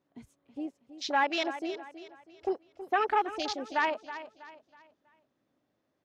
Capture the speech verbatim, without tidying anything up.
He's, should I be in a suit? Can, can someone call the station? Should I?